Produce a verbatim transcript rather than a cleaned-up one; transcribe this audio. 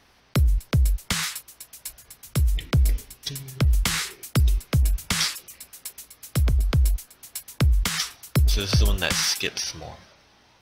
So this is the one that skips more.